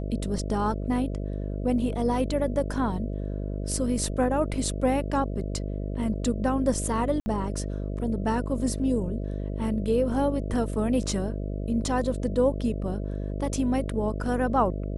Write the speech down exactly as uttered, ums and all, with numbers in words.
It was dark night when he alighted at the khan, so he spread out his prayer carpet and took down the saddlebags from the back of his mule and gave her with her furniture in charge of the doorkeeper that he might walk her about.